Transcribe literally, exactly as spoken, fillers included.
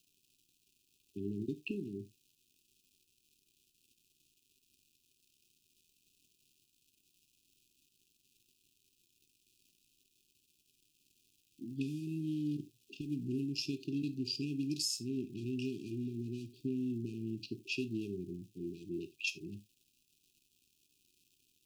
Eğlendik ki mi? Yani tabi bunu bu şekilde düşünebilirsin ama önce elma merakım, ben çok bir şey diyemiyorum. Net bir şey.